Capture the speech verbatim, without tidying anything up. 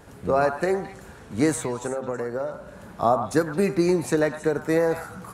तो I think ये सोचना पड़ेगा, आप जब भी टीम सिलेक्ट करते हैं